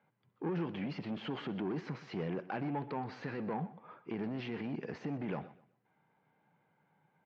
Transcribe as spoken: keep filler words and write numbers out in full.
Aujourd'hui, c'est une source d'eau essentielle alimentant Seremban et la Nigérie Sembilan.